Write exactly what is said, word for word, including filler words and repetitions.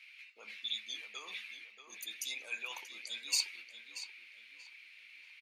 L'idée était alors qu'utilise